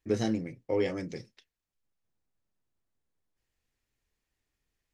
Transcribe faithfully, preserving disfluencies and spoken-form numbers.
¿Ves anime? Obviamente.